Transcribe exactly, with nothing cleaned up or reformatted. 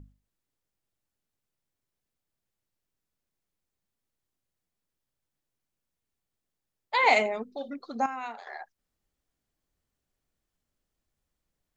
É, o público da.